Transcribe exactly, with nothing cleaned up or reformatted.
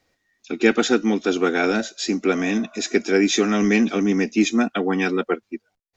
El que ha passat moltes vegades, simplement, és que tradicionalment el mimetisme ha guanyat la partida.